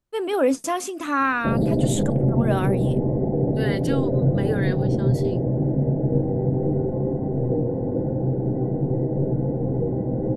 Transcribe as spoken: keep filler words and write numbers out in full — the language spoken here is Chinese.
因为没有人相信他啊，他就是个普通人而已。对，就没有人会相信。